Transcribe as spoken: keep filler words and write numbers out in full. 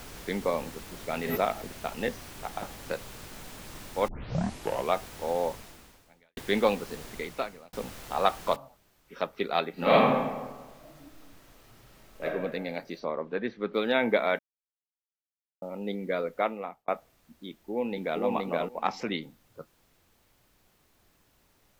Timbang sebutkan ilah tanis ta'adat Kod Tolak Kod Bengkong terus ini tiga itak langsung talak kot dikhatil alif no. Saya pentingnya ngaji sorof. Jadi sebetulnya enggak ada meninggalkan lafaz iku ninggalo ninggalo asli.